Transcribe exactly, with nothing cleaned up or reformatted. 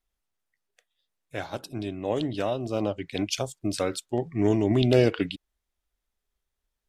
Er hat in den neun Jahren seiner Regentschaft in Salzburg nur nominell regiert.